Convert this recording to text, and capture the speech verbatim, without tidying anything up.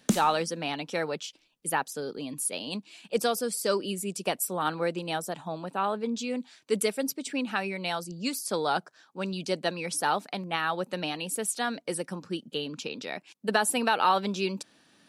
dollars a manicure, which is absolutely insane. It's also so easy to get salon-worthy nails at home with Olive and June. The difference between how your nails used to look when you did them yourself and now with the Mani system is a complete game changer. The best thing about Olive and June